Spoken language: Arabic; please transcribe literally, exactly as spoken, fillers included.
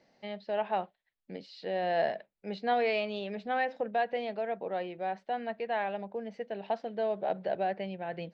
يعني بصراحة مش مش ناوية يعني مش ناوية ادخل بقى تاني اجرب قريب، هستنى كده على ما اكون نسيت اللي حصل ده وابقى ابدأ بقى تاني بعدين.